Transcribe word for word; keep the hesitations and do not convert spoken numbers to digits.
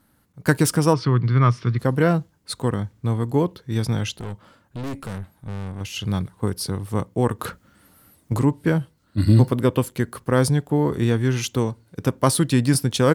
Как я сказал, сегодня двенадцатое декабря, скоро Новый год. Я знаю, что Лика, э, ваша жена, находится в орг-группе угу. по подготовке к празднику. И я вижу, что это, по сути, единственный человек,